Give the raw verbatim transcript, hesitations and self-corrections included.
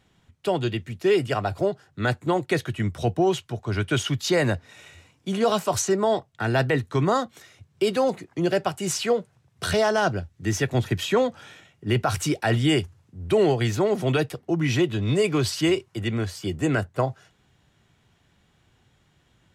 tant de députés et dire à Macron « Maintenant, qu'est-ce que tu me proposes pour que je te soutienne ?» Il y aura forcément un label commun et donc une répartition préalable des circonscriptions. Les partis alliés, dont Horizon, vont être obligés de négocier et négocier dès maintenant